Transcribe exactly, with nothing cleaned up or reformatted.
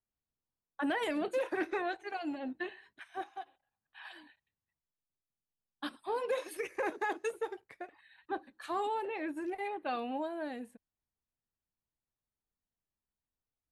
あ、ない、もちろん、もちろんなんで。あ、本当ですか。そっか。まあ、顔をね、うずめようとは思わないです。